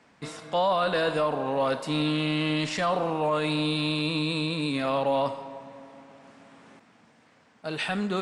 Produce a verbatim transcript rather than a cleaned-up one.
مثقال ذرة شرا يره. الحمد